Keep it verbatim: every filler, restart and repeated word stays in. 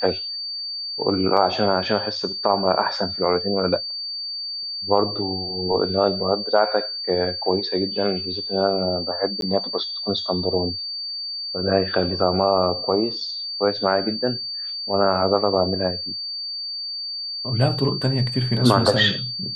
حلو. وال- عشان عشان احس بالطعم احسن في العروتين ولا لا. برضو اللي هو البهارات بتاعتك آه، كويسه جدا، بالذات ان انا بحب ان هي تبقى تكون اسكندراني، فده هيخلي طعمها كويس كويس معايا جدا. وانا هجرب اعملها اكيد. أو لها طرق تانية كتير، في ما ناس عندكش؟ مثلا